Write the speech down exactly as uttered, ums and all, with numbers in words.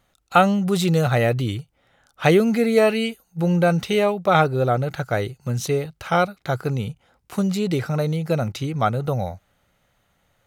आं बुजिनो हायादि हायुंगिरियारि बुंदान्थेयाव बाहागो लानो थाखाय मोनसे थार थाखोनि फुन्जि दैखांनायनि गोनांथि मानो दङ।